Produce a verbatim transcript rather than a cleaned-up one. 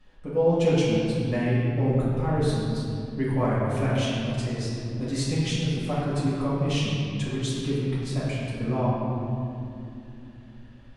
But all judgment, nay, all comparisons, require reflection, that is, a distinction of the faculty of cognition to which the given conceptions belong.